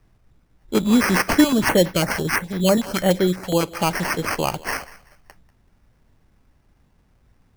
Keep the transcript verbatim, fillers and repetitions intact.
It uses two Merced buses, one for every four processor slots.